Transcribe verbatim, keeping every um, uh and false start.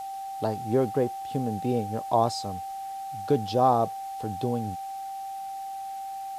Like, you're a great human being. You're awesome. Good job for doing